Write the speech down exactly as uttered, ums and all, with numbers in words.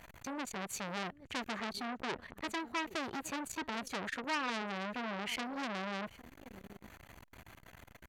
经济小企业，政府还宣布，它将花费一千七百九十万万元用于商业能源。